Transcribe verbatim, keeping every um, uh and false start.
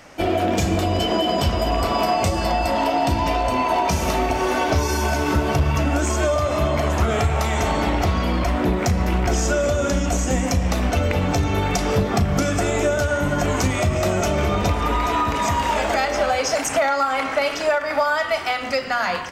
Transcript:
Congratulations, Caroline. Thank you, everyone, and good night.